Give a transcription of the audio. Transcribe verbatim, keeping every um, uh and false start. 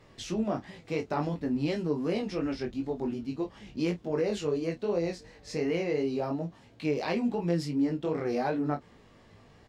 suma que estamos teniendo dentro de nuestro equipo político, y es por eso, y esto es, se debe, digamos, que hay un convencimiento real, una